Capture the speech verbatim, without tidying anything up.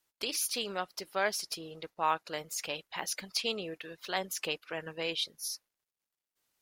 This theme of diversity in the park landscape has continued with landscape renovations.